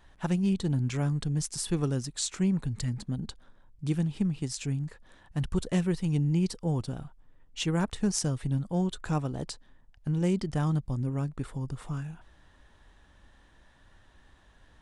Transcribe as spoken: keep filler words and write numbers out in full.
Having eaten and drunk to Mister Swiveller's extreme contentment, given him his drink, and put everything in neat order, she wrapped herself in an old coverlet and laid down upon the rug before the fire.